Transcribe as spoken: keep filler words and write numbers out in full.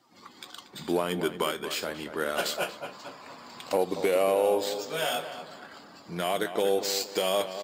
Blinded by the shiny brass. All the bells, nautical stuff.